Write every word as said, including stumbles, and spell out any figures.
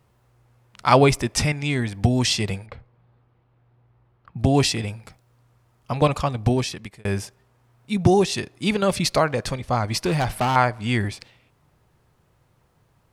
I wasted ten years bullshitting. Bullshitting. I'm going to call it bullshit because you bullshit. Even though if you started at twenty-five, you still have five years.